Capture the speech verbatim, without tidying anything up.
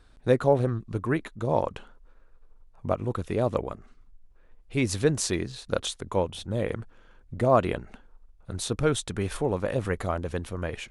They call him the Greek god. But look at the other one. He's Vinces, that's the god's name, guardian, and supposed to be full of every kind of information.